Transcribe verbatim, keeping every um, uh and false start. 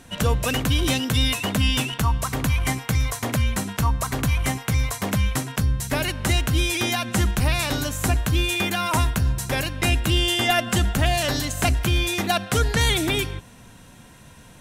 जोबन की अंगीठी कर देगी अज फैल सकीरा, कर देगी अज फैल सकीरा तू नहीं